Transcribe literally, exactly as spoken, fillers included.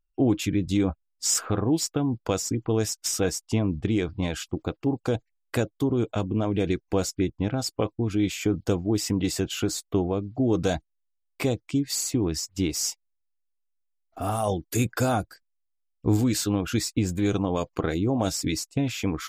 очередью. С хрустом посыпалась со стен древняя штукатурка, которую обновляли последний раз, похоже, еще до восемьдесят шестого года. Как и все здесь. «Ал, ты как?» Высунувшись из дверного проема, свистящим,